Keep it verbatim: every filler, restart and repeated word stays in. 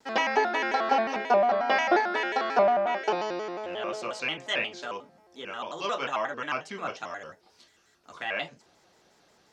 You know, so same thing. So, you know, a little bit harder, but not too much harder. Okay?